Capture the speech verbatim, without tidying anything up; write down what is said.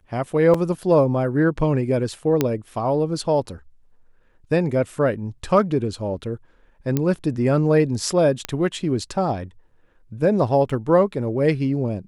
Halfway over the floe, my rear pony got his foreleg foul of his halter, then got frightened, tugged at his halter, and lifted the unladen sledge to which he was tied. Then the halter broke, and away he went.